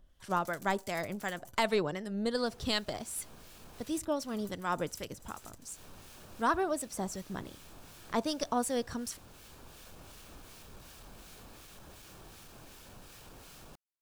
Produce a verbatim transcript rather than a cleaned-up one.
Robert right there in front of everyone in the middle of campus. But these girls weren't even Robert's biggest problems. Robert was obsessed with money. I think also it comes from